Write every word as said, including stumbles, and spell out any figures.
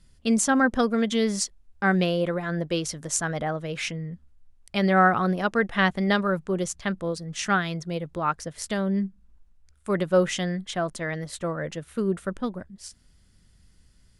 In summer, pilgrimages are made around the base of the summit elevation, and there are on the upward path a number of Buddhist temples and shrines made of blocks of stone for devotion, shelter, and the storage of food for pilgrims.